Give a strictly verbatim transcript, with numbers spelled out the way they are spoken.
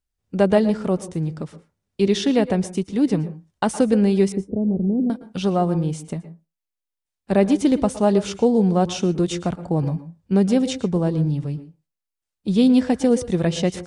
до дальних родственников, и решили отомстить людям, особенно ее сестра Мормона желала мести. Родители послали в школу младшую дочь к Аркону, но девочка была ленивой. Ей не хотелось превращать в